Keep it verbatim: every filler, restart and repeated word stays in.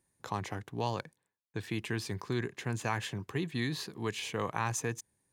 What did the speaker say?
Contract Wallet. The features include transaction previews, which show assets